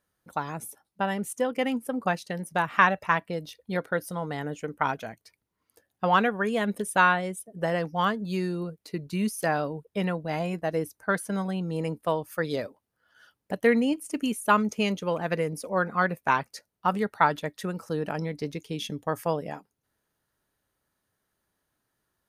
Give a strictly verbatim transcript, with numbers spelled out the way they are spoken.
class, but I'm still getting some questions about how to package your personal management project. I want to re-emphasize that I want you to do so in a way that is personally meaningful for you. But there needs to be some tangible evidence or an artifact of your project to include on your Digication portfolio.